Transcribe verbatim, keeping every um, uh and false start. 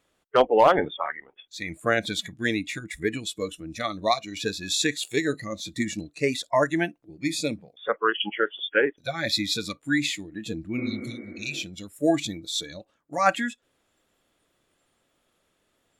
don't belong in this argument. Saint Francis Cabrini Church Vigil spokesman John Rogers says his six-figure constitutional case argument will be simple. Separation church-to-state. The diocese says a priest shortage and dwindling congregations are forcing the sale. Rogers